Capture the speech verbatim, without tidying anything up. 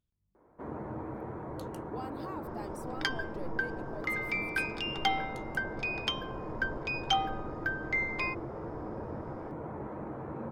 One half times one hundred dey equal to fifty.